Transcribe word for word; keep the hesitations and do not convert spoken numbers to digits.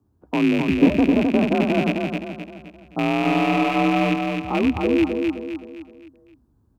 on this. um, I would say